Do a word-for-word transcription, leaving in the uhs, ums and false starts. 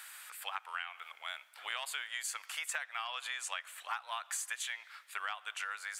flap around in the wind. We also use some key technologies like flat lock stitching throughout the jerseys.